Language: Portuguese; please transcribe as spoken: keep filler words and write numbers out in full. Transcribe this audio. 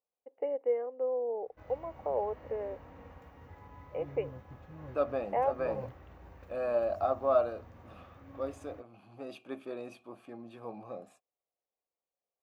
se perdendo uma com a outra. Enfim. Tá bem, é tá bem. É, agora, quais são minhas preferências por filme de romance?